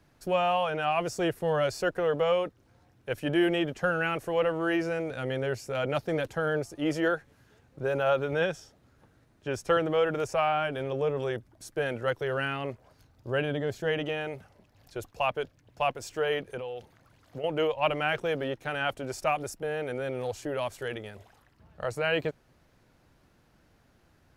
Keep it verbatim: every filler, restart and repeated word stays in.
Well, and obviously for a circular boat, if you do need to turn around for whatever reason, I mean, there's uh, nothing that turns easier than, uh, than this. Just turn the motor to the side and it'll literally spin directly around, ready to go straight again. Just plop it, plop it straight. It'll, won't do it automatically, but you kind of have to just stop the spin and then it'll shoot off straight again. All right, so now you can